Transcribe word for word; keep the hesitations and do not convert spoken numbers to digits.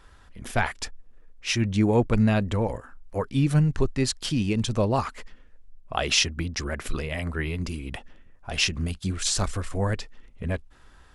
In fact, should you open that door, or even put this key into the lock, I should be dreadfully angry indeed. I should make you suffer for it in a